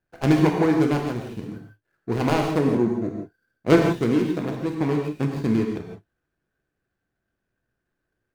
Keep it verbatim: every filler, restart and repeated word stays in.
A mesma coisa na Palestina. O Hamas é um grupo antisionista, mas principalmente antissemita.